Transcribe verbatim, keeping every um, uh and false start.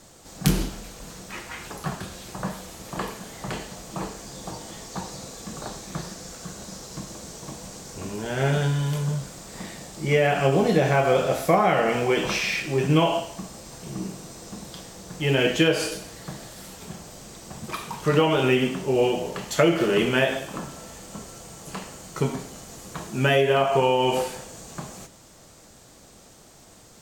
Uh, yeah, I wanted to have a, a firing which with not, you know, just predominantly or totally met, made up of